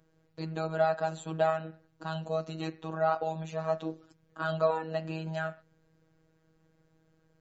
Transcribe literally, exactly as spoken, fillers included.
iddoo biraa kan Sudaan kan kooti jetturraa oomisha hatu aangawaan nageenyaa